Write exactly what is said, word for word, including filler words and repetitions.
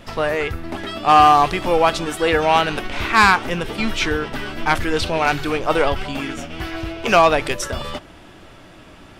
play. Uh, people are watching this later on in the past, in the future, after this one when I'm doing other L Ps. You know, all that good stuff.